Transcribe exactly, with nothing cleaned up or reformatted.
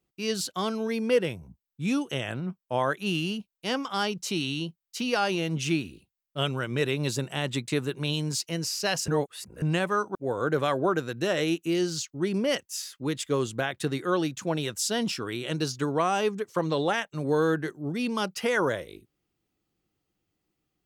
is unremitting. U N R E M I T T I N G. Unremitting is an adjective that means incessant or never. Word of our word of the day is remit, which goes back to the early twentieth century and is derived from the Latin word remitere,